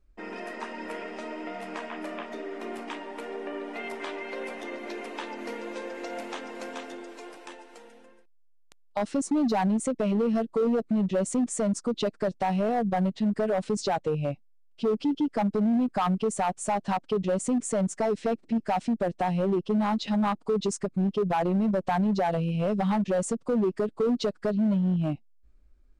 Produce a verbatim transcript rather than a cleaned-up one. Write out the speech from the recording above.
Office में जाने से पहले हर कोई अपने ड्रेसिंग सेंस को चेक करता है और बन कर ऑफिस जाते हैं, क्योंकि की कंपनी में काम के साथ साथ आपके ड्रेसिंग सेंस का इफेक्ट भी काफी पड़ता है। लेकिन आज हम आपको जिस कंपनी के बारे में बताने जा रहे हैं वहां ड्रेसअप को लेकर कोई चक्कर ही नहीं है।